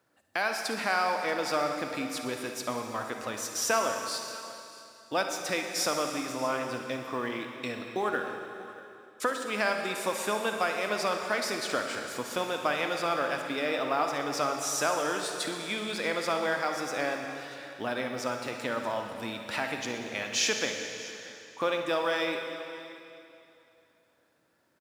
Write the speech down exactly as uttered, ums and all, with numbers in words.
As to how Amazon competes with its own marketplace sellers, let's take some of these lines of inquiry in order. First, we have the Fulfillment by Amazon pricing structure. Fulfillment by Amazon, or F B A, allows Amazon sellers to use Amazon warehouses and let Amazon take care of all the packaging and shipping. Quoting Del Rey,